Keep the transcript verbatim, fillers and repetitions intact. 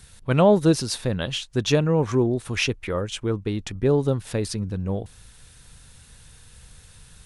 When all this is finished, the general rule for shipyards will be to build them facing the north.